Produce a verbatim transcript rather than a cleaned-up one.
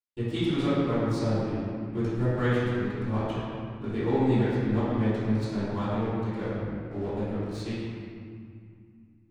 Yakichi was occupied with Sanji, with the preparations for the departure, but the all-Niggers could not be made to understand why they wanted to go, or what they hoped to see.